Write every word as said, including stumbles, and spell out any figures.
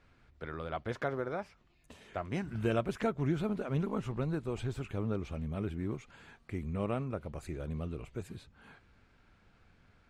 Pero lo de la pesca es verdad. También. De la pesca, curiosamente, a mí lo que me sorprende de todos estos que hablan de los animales vivos, que ignoran la capacidad animal de los peces.